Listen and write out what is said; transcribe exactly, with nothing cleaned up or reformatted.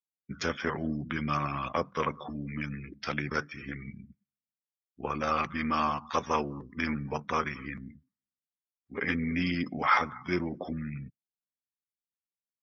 انتفعوا بما أدركوا من طلبتهم ولا بما قضوا من وطرهم، وإني أحذركم